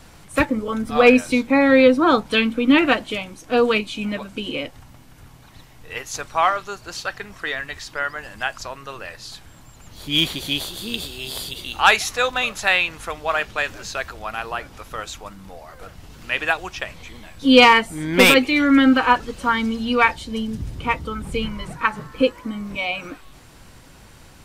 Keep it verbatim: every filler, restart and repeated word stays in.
Second one's oh, way yes. superior as well. Don't we know that, James? Oh wait, you never what? beat it. It's a part of the, the second pre-owned experiment, and that's on the list. I still maintain, from what I played the second one, I liked the first one more, but maybe that will change, who knows? Yes, because I do remember at the time you actually kept on seeing this as a Pikmin game.